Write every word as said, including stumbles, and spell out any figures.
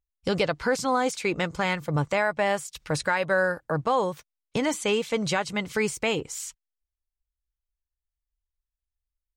You'll get a personalized treatment plan from a therapist, prescriber, or both in a safe and judgment-free space.